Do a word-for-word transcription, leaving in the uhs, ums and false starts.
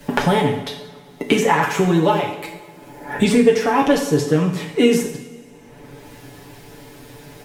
planet is actually like. You see, the TRAPPIST system is